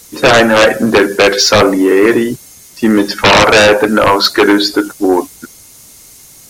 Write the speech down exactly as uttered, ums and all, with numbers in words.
Diese Einheiten der Bersaglieri, die mit Fahrrädern ausgerüstet wurden.